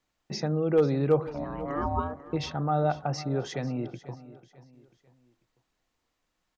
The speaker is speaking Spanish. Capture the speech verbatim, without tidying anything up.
El cianuro de hidrógeno es llamada ácido cianhídrico.